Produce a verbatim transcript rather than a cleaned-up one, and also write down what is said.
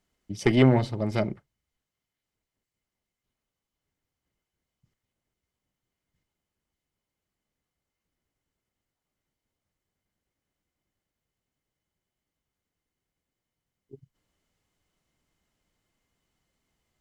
y seguimos avanzando.